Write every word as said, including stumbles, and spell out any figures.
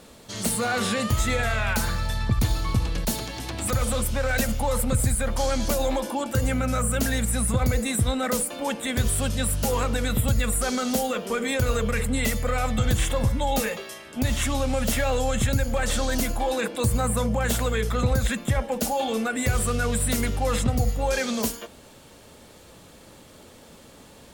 За життя. Зразок спіралі в космосі, зірковим пилом окутані ми на землі. Всі з вами дійсно на розпутті. Відсутні спогади, відсутнє все минуле. Повірили брехні і правду відштовхнули. Не чули, мовчали, очі не бачили ніколи. Хто з нас завбачливий, коли життя по колу нав'язане усім і кожному порівну.